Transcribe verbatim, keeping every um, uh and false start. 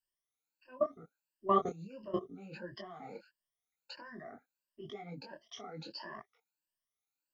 However, while the U-boat made her dive, "Turner" began a depth charge attack.